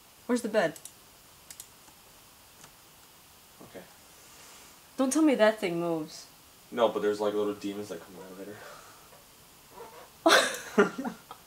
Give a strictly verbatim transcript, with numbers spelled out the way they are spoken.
Where's the bed? Okay. Don't tell me that thing moves. No, but there's like little demons that come out later.